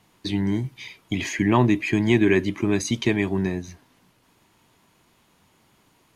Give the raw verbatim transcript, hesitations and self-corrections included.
Aux États-Unis, il fut l'un des pionniers de la diplomatie camerounaise.